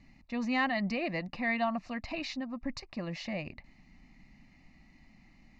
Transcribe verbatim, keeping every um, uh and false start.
Josiana and David carried on a flirtation of a particular shade.